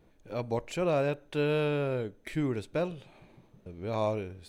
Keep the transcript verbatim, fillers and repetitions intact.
Ja, boccia är ett uh, kulespill. Vi har